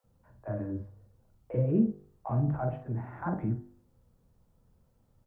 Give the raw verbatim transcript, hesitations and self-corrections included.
that is A, untouched and happy,